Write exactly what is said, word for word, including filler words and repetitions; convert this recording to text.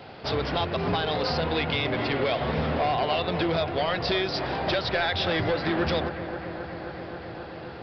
So it's not the final assembly game, if you will. Uh, a lot of them do have warranties. Jessica actually was the original